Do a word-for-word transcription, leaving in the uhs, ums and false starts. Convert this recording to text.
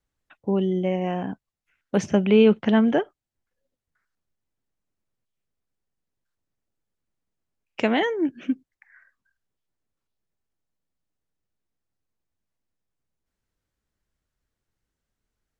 وال والسابليه والكلام ده كمان.